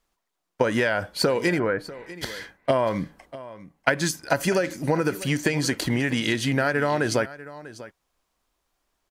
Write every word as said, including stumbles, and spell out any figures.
but yeah. So anyway, so anyway, um, um, I just I feel like one of the few things the community is united on is like